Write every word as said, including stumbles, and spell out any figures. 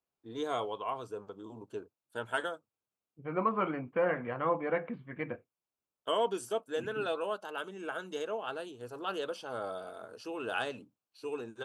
ليها وضعها زي ما بيقولوا كده، فاهم حاجة؟ ده ده مصدر الانتاج، يعني هو بيركز في كده. اه بالظبط، لان انا لو روقت على العميل اللي عندي هيروق عليا، هيطلع لي يا باشا شغل عالي، شغل ان